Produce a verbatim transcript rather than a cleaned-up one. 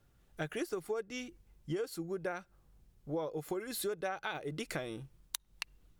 Akristofoɔ di Yesu wuda wɔ oforisuo da a edi kan.